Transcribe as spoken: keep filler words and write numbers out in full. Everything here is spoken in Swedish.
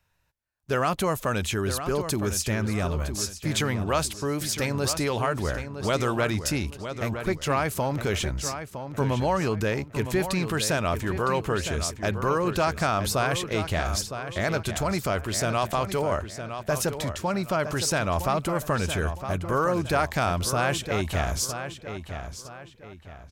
Their outdoor furniture is Their built to withstand the elements, featuring rust-proof stainless steel hardware, weather-ready teak, and quick-dry foam cushions. For Memorial Day, get fifteen percent off your Burrow purchase at burrow dot com slash acast, and up to twenty-five percent off outdoor. That's up to twenty-five percent off outdoor furniture at burrow dot com slash acast.